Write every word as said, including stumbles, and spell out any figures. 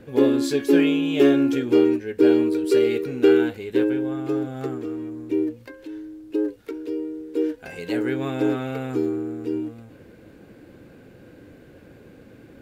Was six three and two hundred pounds of Satan. I hate everyone. I hate everyone.